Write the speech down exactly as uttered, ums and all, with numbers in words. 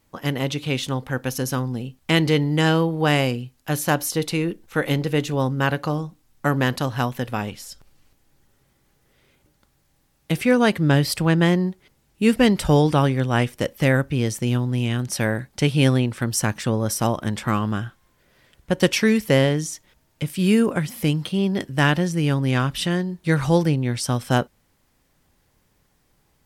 and educational purposes only, and in no way a substitute for individual medical or mental health advice. If you're like most women, you've been told all your life that therapy is the only answer to healing from sexual assault and trauma. But the truth is, if you are thinking that is the only option, you're holding yourself up.